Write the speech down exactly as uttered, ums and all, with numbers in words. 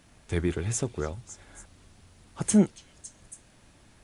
데뷔를 했었고요. 하여튼